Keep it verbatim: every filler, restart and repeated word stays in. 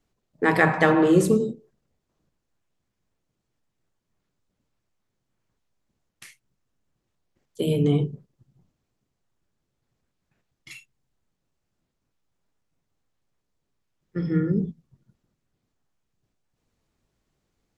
Na capital mesmo. É, né? Uhum.